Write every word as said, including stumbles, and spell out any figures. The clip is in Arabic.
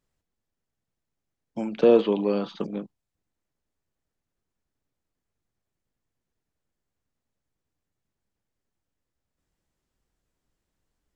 ممتاز والله يا اسطى بجد.